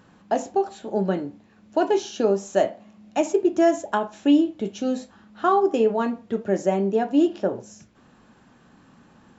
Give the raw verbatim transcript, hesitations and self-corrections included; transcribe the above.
A spokeswoman for the show said exhibitors are free to choose how they want to present their vehicles